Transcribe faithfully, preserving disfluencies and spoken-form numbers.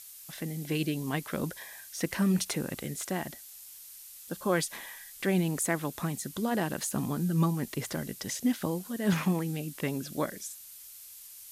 an invading microbe, succumbed to it instead. Of course, draining several pints of blood out of someone the moment they started to sniffle would have only made things worse.